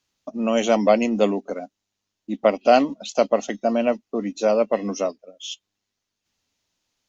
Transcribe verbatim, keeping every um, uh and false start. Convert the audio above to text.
no és amb ànim de lucre i, per tant, està perfectament autoritzada per nosaltres.